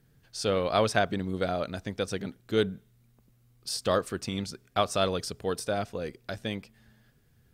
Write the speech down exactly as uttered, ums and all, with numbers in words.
So I was happy to move out, and I think that's like a good start for teams outside of like support staff. Like I think